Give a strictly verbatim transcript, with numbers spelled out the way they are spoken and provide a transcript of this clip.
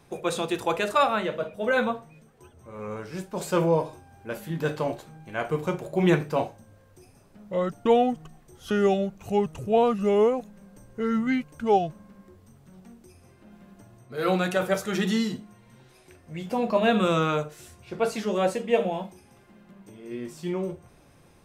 Pour patienter trois quatre heures, il hein, n'y a pas de problème. Hein. Euh, juste pour savoir, la file d'attente, il y en a à peu près pour combien de temps? Attente, c'est entre trois heures et huit ans. Mais on n'a qu'à faire ce que j'ai dit. huit ans quand même, euh, je sais pas si j'aurai assez de bière moi. Hein. Et sinon,